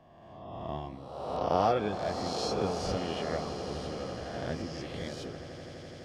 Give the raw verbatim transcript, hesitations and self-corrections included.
Um, a lot of it, I think, still centers around those, uh, I think, the cancer.